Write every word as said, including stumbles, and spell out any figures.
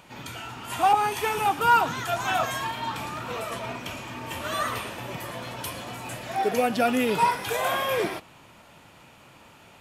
Good one, Johnny.